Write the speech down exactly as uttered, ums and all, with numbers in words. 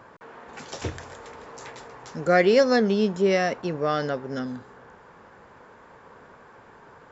горела Лидия Ивановна.